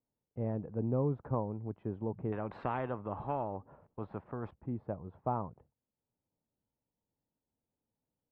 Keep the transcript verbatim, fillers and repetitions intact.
and the nose cone, which is located outside of the hull, was the first piece that was found.